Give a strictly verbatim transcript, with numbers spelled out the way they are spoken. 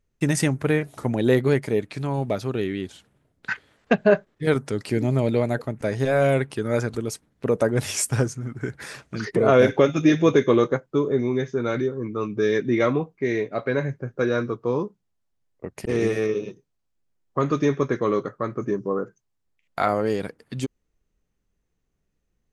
tiene siempre como el ego de creer que uno va a sobrevivir, ¿cierto? Que uno no lo van a contagiar, que uno va a ser de los protagonistas del A ver, prota. ¿cuánto tiempo te colocas tú en un escenario en donde, digamos que apenas está estallando todo? Ok. eh, ¿Cuánto tiempo te colocas? ¿Cuánto tiempo? A ver. A ver, yo